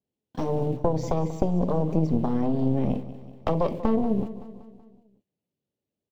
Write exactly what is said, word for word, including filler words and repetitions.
um, processing all this buying, right? At that time,